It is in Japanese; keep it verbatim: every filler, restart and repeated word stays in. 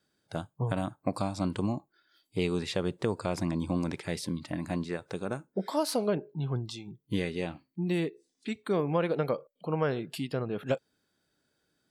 たから、お母さんとも英語で喋ってお母さんが日本語で返すみたいな感じだったから。お母さんが日本人？いやいや。で、ピックは生まれが、なんか、この前聞いたので、